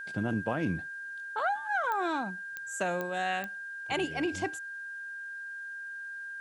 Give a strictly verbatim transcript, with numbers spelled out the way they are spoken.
an bain. Ah, so uh, any any tips